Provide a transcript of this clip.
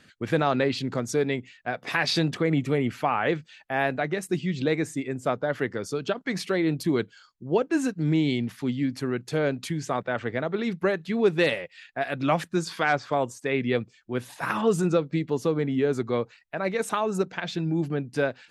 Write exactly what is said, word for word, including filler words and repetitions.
within our nation concerning uh, Passion twenty twenty-five, and I guess the huge legacy in South Africa. So jumping straight into it, what does it mean for you to return to South Africa? And I believe, Brett, you were there at Loftus Versfeld Stadium with thousands of people so many years ago. And I guess how has the Passion movement uh,